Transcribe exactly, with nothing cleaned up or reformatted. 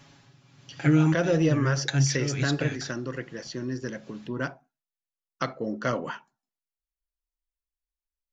Cada día más se están realizando recreaciones de la cultura Aconcagua.